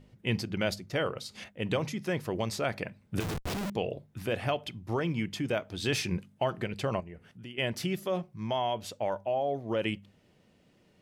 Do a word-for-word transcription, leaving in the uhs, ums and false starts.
into domestic terrorists. And don't you think for one second that the people that helped bring you to that position aren't going to turn on you. The Antifa mobs are already